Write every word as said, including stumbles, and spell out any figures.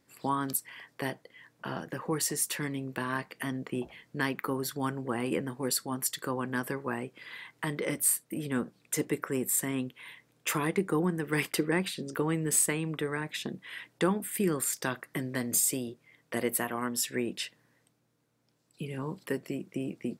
wands that uh, the horse is turning back and the knight goes one way and the horse wants to go another way. And it's, you know, typically it's saying, try to go in the right directions, go in the same direction. Don't feel stuck and then see that it's at arm's reach. You know, the, the, the, the